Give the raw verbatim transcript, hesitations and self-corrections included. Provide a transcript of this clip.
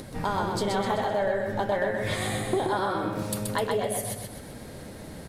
Um, Janelle had other, other um, ideas.